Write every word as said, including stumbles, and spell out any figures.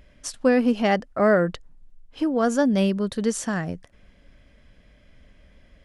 where he had erred, he was unable to decide.